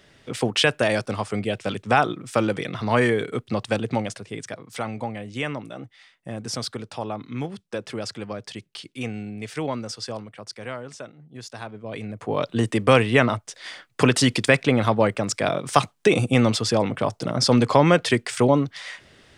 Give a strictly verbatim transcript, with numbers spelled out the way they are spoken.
fortsätta är ju att den har fungerat väldigt väl för Löfven. Han har ju uppnått väldigt många strategiska framgångar genom den. Det som skulle tala mot det tror jag skulle vara ett tryck inifrån den socialdemokratiska rörelsen. Just det här vi var inne på lite i början, att politikutvecklingen har varit ganska fattig inom Socialdemokraterna. Så om det kommer tryck från